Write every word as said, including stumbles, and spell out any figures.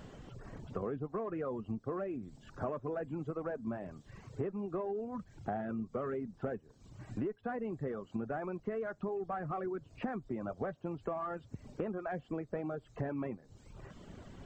Stories of rodeos and parades, colorful legends of the Red Man, hidden gold, and buried treasure. The exciting tales from the Diamond K are told by Hollywood's champion of Western stars, internationally famous Ken Maynard.